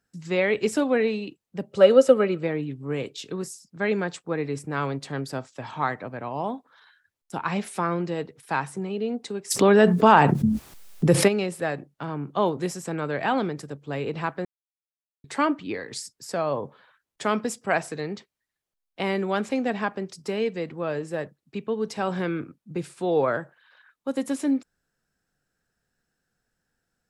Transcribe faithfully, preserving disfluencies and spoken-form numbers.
very, it's already, the play was already very rich. It was very much what it is now in terms of the heart of it all. So I found it fascinating to explore that. But the thing is that, um, oh, this is another element to the play. It happened in Trump years. So Trump is president. And one thing that happened to David was that people would tell him before, well, that doesn't